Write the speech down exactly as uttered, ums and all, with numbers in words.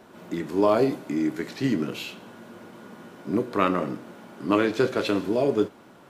i vllai i viktimës nuk pranon. Në realitet ka qenë vllau dhe